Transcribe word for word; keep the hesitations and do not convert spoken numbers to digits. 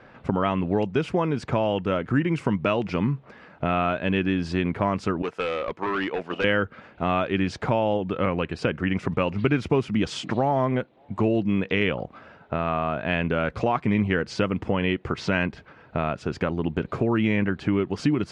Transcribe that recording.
from around the world. This one is called uh, Greetings from Belgium, uh, and it is in concert with a, a brewery over there. Uh, it is called, uh, like I said, Greetings from Belgium, but it's supposed to be a strong golden ale. Uh, and uh, clocking in here at seven point eight percent. Uh, it says it's got a little bit of coriander to it. We'll see what it's